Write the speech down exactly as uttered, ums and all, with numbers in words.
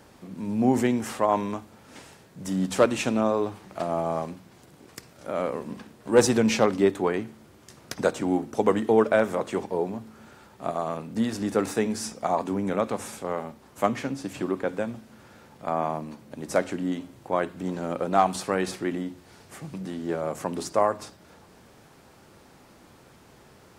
moving from the traditional uh, uh, residential gateway that you probably all have at your home. Uh, these little things are doing a lot of uh, functions if you look at them. Um, and it's actually quite been a, an arms race really from the, uh, from the start.